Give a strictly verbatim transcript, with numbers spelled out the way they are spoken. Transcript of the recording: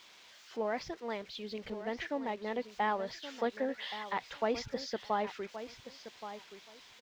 Fluorescent lamps using conventional magnetic ballasts flicker at twice the supply frequency.